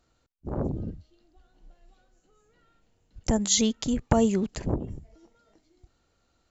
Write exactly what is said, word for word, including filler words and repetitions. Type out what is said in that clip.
таджики поют